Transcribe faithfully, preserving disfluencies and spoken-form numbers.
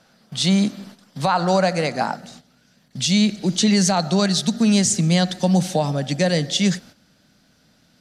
de valor agregado, de utilizadores do conhecimento como forma de garantir